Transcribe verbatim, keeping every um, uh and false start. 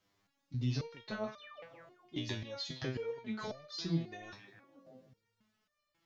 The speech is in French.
Dix ans plus tard, il devient supérieur du grand séminaire.